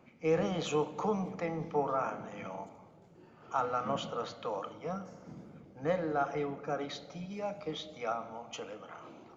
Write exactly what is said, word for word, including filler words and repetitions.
e reso contemporaneo alla nostra storia nella Eucaristia che stiamo celebrando.